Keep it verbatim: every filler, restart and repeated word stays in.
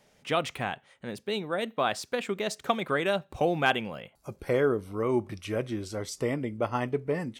Judge Cat, and it's being read by special guest comic reader Paul Mattingly. A pair of robed judges are standing behind a bench.